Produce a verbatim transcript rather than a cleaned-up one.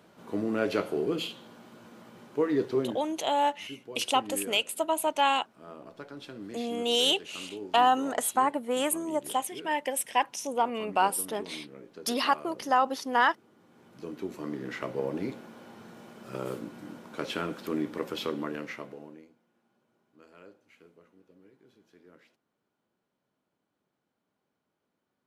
Und äh, ich glaube, das nächste, was er da... Nee, ähm, es war gewesen, jetzt lass mich mal das gerade zusammenbasteln. Die hatten, glaube ich, nach...